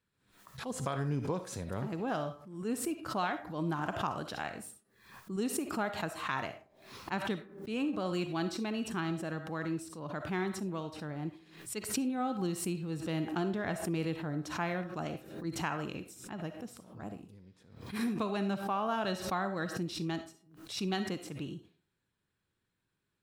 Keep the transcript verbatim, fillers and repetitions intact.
Tell us about her new book, Sandra. I will. Lucy Clark Will Not Apologize. Lucy Clark has had it. After being bullied one too many times at her boarding school her parents enrolled her in, sixteen-year-old Lucy, who has been underestimated her entire life, retaliates. I like this already. Yeah, me too. But when the fallout is far worse than she meant, she meant it to be,